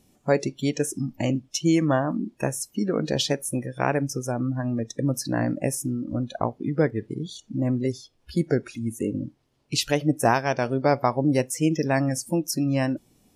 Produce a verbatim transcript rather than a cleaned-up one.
Heute geht es um ein Thema, das viele unterschätzen, gerade im Zusammenhang mit emotionalem Essen und auch Übergewicht, nämlich People-Pleasing. Ich spreche mit Sarah darüber, warum jahrzehntelanges Funktionieren